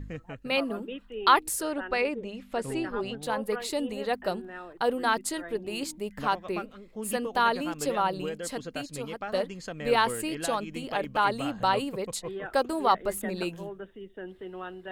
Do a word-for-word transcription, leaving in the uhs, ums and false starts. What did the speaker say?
ਮੈਨੂੰ ਅੱਠ ਸੌ ਰੁਪਏ, ਦੀ ਫਸੀ ਹੋਈ ਟ੍ਰਾਂਜੈਕਸ਼ਨ ਦੀ ਰਕਮ ਅਰੁਣਾਚਲ ਪ੍ਰਦੇਸ਼ ਦੇ ਖਾਤੇ ਸੰਤਾਲੀ ਚਵਾਲੀ ਛੱਤੀ ਚੁਹੱਤਰ ਬਿਆਸੀ ਚੌਂਤੀ ਅੜਤਾਲੀ ਬਾਈ ਵਿੱਚ ਕਦੋਂ ਵਾਪਸ ਮਿਲੇਗੀ?